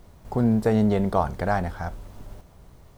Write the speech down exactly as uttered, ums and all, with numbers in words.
คุณใจเย็นๆก่อนก็ได้นะครับ